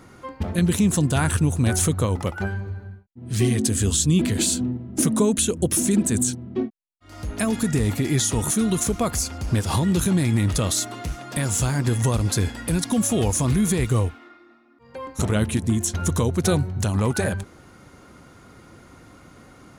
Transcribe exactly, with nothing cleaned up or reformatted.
En begin vandaag nog met verkopen. Weer te veel sneakers? Verkoop ze op Vinted. Elke deken is zorgvuldig verpakt met handige meeneemtas. Ervaar de warmte en het comfort van Luvego. Gebruik je het niet? Verkoop het dan. Download de app.